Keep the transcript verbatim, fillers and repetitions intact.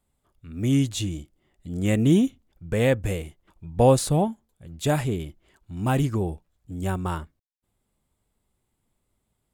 minji, nyeni, mbembe, mboco, njahĩ, marigũ, nyama.